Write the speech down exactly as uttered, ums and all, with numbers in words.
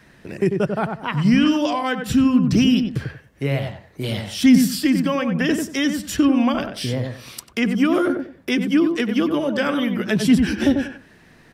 You are too deep. Yeah, yeah. She's she's going, this is too much. Yeah. If you're if you if you're going down on your and she's